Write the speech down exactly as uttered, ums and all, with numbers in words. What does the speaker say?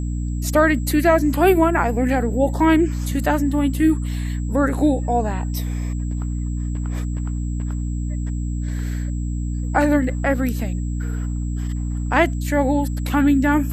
Started two thousand twenty-one, I learned how to wall climb. two thousand twenty-two, vertical, all that. I learned everything. I had struggles coming down